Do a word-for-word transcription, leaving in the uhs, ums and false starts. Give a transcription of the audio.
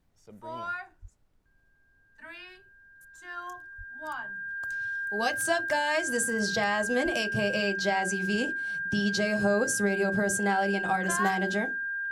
Sabrina. Four, three, two, one. What's up, guys? This is Jasmine, aka Jazzy V, D J host, radio personality, and artist manager.